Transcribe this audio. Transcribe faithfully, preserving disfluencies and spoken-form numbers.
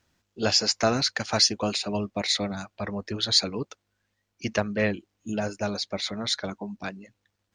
Les estades que faci qualsevol persona per motius de salut, i també les de les persones que l'acompanyin.